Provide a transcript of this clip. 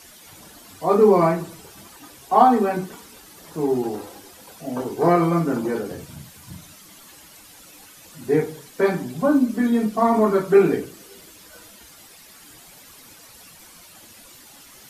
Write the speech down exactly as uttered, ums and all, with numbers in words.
Otherwise, I went to uh, Royal London the other day. They spent one billion pounds on that building.